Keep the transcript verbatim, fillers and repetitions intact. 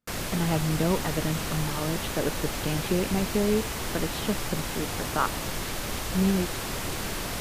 and I have no evidence or knowledge that would substantiate my theories, but it's just some food for thought. Anyways,